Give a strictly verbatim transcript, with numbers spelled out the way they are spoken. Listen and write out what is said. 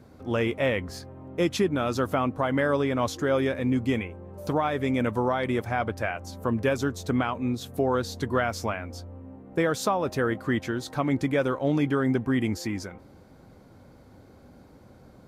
Lay eggs. Echidnas are found primarily in Australia and New Guinea, thriving in a variety of habitats, from deserts to mountains, forests to grasslands. They are solitary creatures, coming together only during the breeding season.